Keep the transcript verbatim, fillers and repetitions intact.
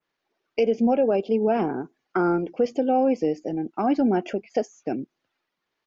It is moderately rare, and crystallizes in an isometric system.